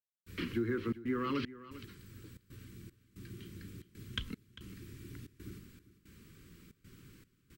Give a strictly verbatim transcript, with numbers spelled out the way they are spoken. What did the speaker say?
Did you hear from urology? urology?